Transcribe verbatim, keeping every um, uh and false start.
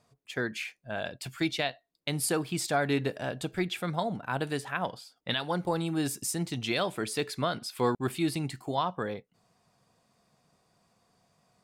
church uh, to preach at. And so he started uh, to preach from home, out of his house. And at one point, he was sent to jail for six months for refusing to cooperate.